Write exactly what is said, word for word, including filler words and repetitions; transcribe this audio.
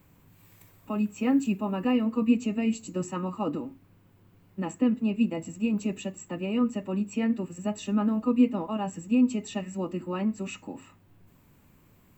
Policjanci pomagają kobiecie wejść do samochodu. Następnie widać zdjęcie przedstawiające policjantów z zatrzymaną kobietą oraz zdjęcie trzech złotych łańcuszków.